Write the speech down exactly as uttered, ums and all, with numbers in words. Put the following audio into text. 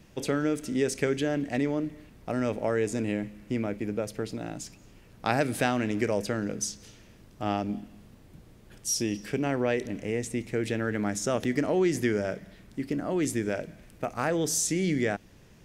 Alternative to E S Cogen? Anyone? I don't know if Aria's in here. He might be the best person to ask. I haven't found any good alternatives. Um, let's see, couldn't I write an A S D code generator myself? You can always do that. You can always do that. But I will see you guys